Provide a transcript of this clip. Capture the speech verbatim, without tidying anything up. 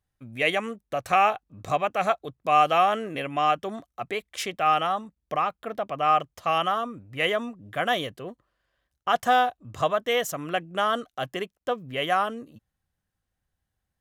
व्ययं तथा भवतः उत्पादान् निर्मातुम् अपेक्षितानां प्राकृतपदार्थानां व्ययं गणयतु, अथ भवते संलग्नान् अतिरिक्तव्ययान्